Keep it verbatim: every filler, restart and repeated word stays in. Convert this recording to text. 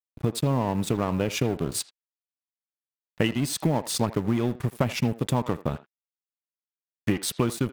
puts her arms around their shoulders. Hades squats like a real professional photographer. The explosive